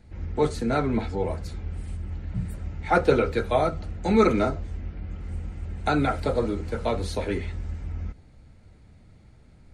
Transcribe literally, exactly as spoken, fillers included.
واجتناب المحظورات. حتى الاعتقاد أمرنا أن نعتقد الاعتقاد الصحيح.